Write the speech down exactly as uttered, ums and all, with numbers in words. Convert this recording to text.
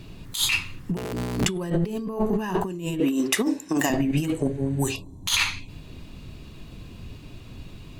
Buli wa ddembe okubaako n'ebintu nga bibye ku bubwe.